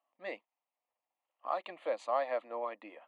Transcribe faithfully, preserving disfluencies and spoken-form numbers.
Me? I confess I have no idea.